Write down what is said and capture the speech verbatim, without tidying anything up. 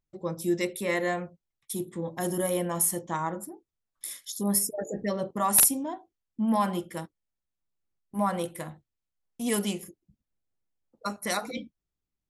O conteúdo é que era tipo: adorei a nossa tarde, estou ansiosa pela próxima, Mónica, Mónica. E eu digo: ok, ok,